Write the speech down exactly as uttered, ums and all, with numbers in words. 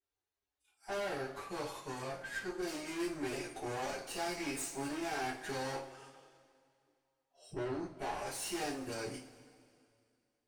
埃尔克河是位于美国加利福尼亚州洪堡县的